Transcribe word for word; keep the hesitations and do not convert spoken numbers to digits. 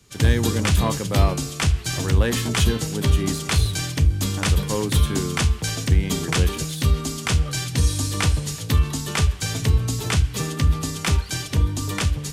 Today we're going to talk about a relationship with Jesus as opposed to being religious.